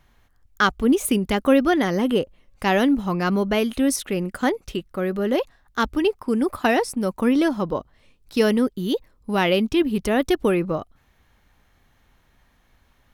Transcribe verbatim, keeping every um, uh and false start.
আপুনি চিন্তা কৰিব নালাগে কাৰণ ভঙা মোবাইলটোৰ স্ক্ৰীণখন ঠিক কৰিবলৈ আপুনি কোনো খৰচ নকৰিলেও হ'ব কিয়নো ই ৱাৰেণ্টিৰ ভিতৰতে পৰিব।